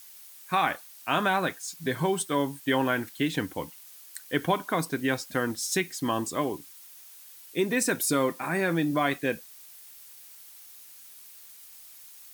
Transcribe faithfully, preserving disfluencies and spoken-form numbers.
Hi, I'm Alex, the host of the Onlineification Pod, a podcast that just turned six months old. In this episode, I have invited